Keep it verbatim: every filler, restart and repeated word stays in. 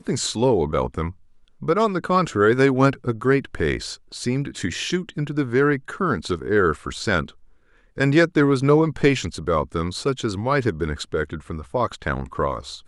nothing slow about them, but on the contrary they went a great pace, seemed to shoot into the very currents of air for scent, and yet there was no impatience about them such as might have been expected from the Foxtown cross.